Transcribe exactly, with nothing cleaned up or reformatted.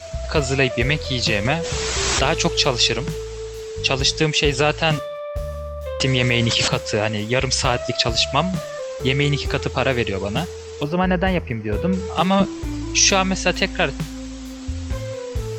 hazırlayıp yemek yiyeceğime daha çok çalışırım. Çalıştığım şey zaten yemeğin iki katı, hani yarım saatlik çalışmam yemeğin iki katı para veriyor bana. O zaman neden yapayım diyordum ama şu an mesela tekrar